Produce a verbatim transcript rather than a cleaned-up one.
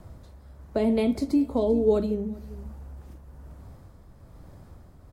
by an entity called Wardian.